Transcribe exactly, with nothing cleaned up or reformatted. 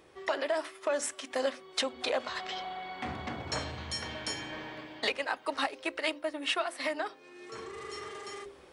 पलड़ा फर्ज की तरफ झुक गया भाभी। लेकिन आपको भाई के प्रेम पर विश्वास है ना?